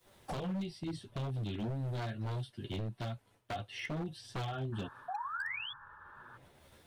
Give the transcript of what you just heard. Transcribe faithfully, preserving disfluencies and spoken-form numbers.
Cornices of the room were mostly intact, but showed signs of